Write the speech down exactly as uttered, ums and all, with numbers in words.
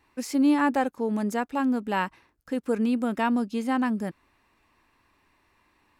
रुसिनि आदारखौ मोनजाफ्लाङोब्ला खैफोरनि मोगा मोगि जानांगोन.